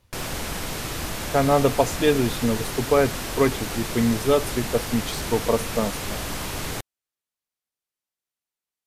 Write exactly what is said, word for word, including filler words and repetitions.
Канада последовательно выступает против японизации космического пространства.